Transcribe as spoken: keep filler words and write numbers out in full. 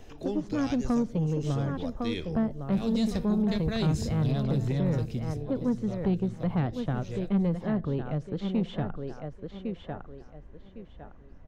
Contar essa função do aterro. A audiência pública é para isso, né? Nós vemos aqui dizer. It was as big as the hat shop and as ugly as the shoe shop.